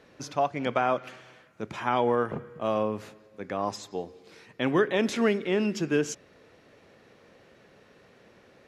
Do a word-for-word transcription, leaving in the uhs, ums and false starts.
is talking about the power of the gospel. And we're entering into this